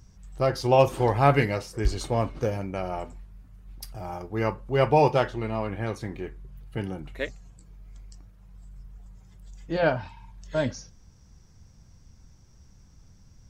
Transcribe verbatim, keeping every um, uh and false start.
Thanks a lot for having us. This is Svante, and uh, uh, we are we are both actually now in Helsinki, Finland. Okay. Yeah. Thanks.